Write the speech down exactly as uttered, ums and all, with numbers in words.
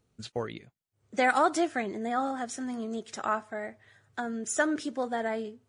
for you? They're all different, and they all have something unique to offer. Um, some people that I